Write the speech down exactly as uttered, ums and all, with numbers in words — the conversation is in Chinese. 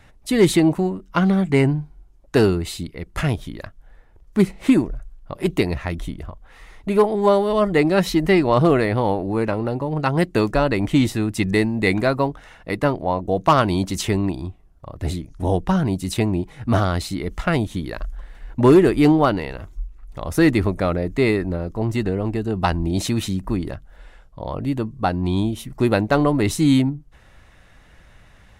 这个身躯安那练就是会歹去啦，必朽啦，一定会害去吼。你讲我我我练到身体偌好咧吼，有的人人讲人喺道家练气术，一练练到讲会当活五百年、一千年哦，但是五百年、一千年嘛是会歹去啦，无迄个永远的啦。哦，所以伫佛教内底，若讲即个拢叫做万年修尸鬼啦。哦，你都万年几万当拢袂死。